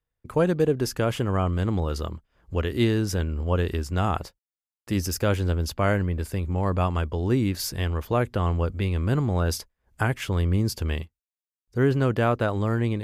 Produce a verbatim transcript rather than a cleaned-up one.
Quite a bit of discussion around minimalism, what it is and what it is not. These discussions have inspired me to think more about my beliefs and reflect on what being a minimalist actually means to me. There is no doubt that learning and